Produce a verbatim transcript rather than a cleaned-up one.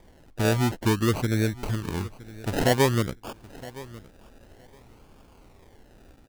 All who's good listening in, for several minutes.